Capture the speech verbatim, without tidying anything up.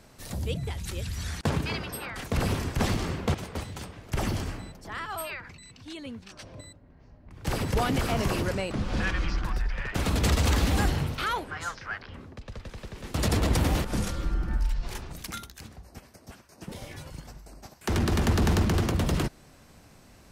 I think that's it. Enemy here. Ciao. Here. Healing you. One enemy remaining. Enemy spotted. Ouch! My ult's ready.